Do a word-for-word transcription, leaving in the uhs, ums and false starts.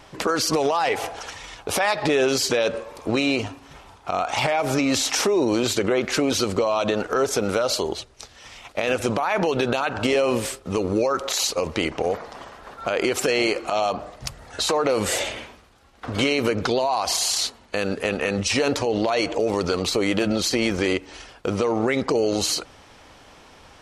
personal life. The fact is that we uh, have these truths, the great truths of God, in earthen vessels. And if the Bible did not give the warts of people, uh, if they uh, sort of gave a gloss and, and, and gentle light over them so you didn't see the the wrinkles